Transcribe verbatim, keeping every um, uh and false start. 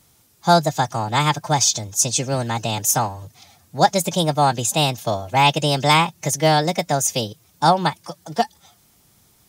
Hold the fuck on, I have a question, since you ruined my damn song. What does the King of R and B stand for? Raggedy and black? Cause girl, look at those feet. Oh my... Girl.